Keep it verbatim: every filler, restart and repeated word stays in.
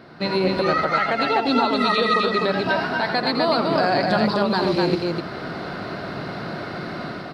টাকা দিলে আপনি ভালো ভিডিও করে দিবেন, টাকা দিব একজন ভালো গান গেয়ে দিবে।